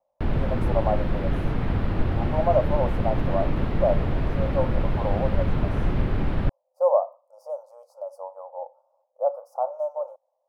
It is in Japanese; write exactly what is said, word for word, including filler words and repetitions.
その前のです。僕をまだフォローしてない人は Twitter で新東京のフォローをお願いします。今日はにせんじゅういちねん創業後、約さんねんごに